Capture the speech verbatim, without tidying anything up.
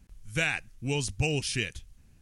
That was bullshit.